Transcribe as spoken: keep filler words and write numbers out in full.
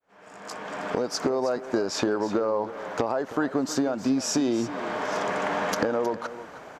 Let's go like this here. We'll go to high frequency on D C, and it'll